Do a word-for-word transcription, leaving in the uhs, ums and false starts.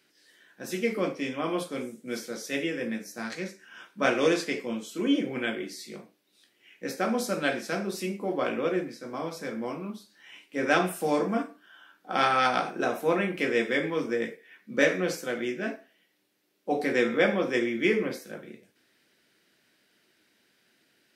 Así que continuamos con nuestra serie de mensajes, valores que construyen una visión. Estamos analizando cinco valores, mis amados hermanos, que dan forma a la forma en que debemos de ver nuestra vida o que debemos de vivir nuestra vida.